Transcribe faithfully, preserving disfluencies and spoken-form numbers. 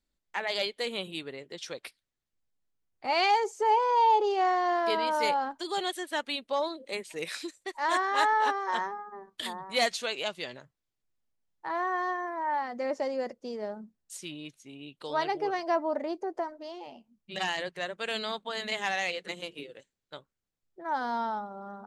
A la galleta de jengibre de Shrek. ¿En Que dice, serio? ¿tú conoces a Ping Pong? Ese. Ah, Y a Shrek y a Fiona. ah, debe ser divertido. Sí, sí, con el Bueno, que burro. venga burrito también. Claro, claro, pero no pueden dejar a la galleta de jengibre. No. No.